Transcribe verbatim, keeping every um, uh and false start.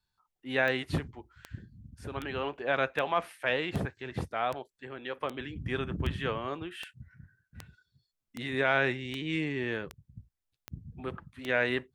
E aí, tipo, se eu não me engano, era até uma festa que eles estavam, que reunia a família inteira depois de anos. E aí. E aí